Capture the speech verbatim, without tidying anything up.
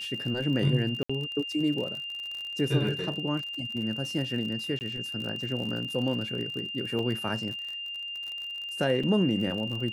是可能是每个人都、嗯、都经历过的。就说它不光是电影里面，它现实里面确实是存在。就是我们做梦的时候也会有时候会发现，在梦里面我们会